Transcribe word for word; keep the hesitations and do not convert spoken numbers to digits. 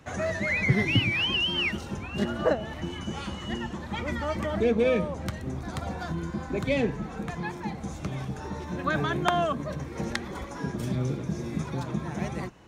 ¿Qué fue? ¿De quién? ¡Fue mano!